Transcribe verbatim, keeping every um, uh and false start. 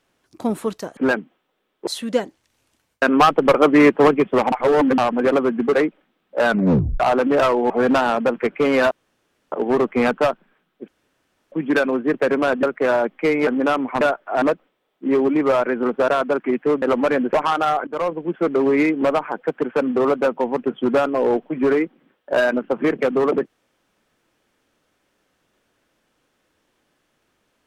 koonfurta Suudaan maanta barqadii tobankii subaxnimo magaalada Djibouti caalamiga oo madaxweynaha dalka Kenya Uhuru Kenyatta ku jiraan wasiirka arrimaha dalka Kenya Mina Mohamed Ahmed iyo waliba ra'iisul wasaaraha dalka Itoobiya Mariam waxaana garoonka ku soo dhaweeyay madaxa ka tirsan dawladda koonfurta Suudaan oo ku jiray safiirka dawladda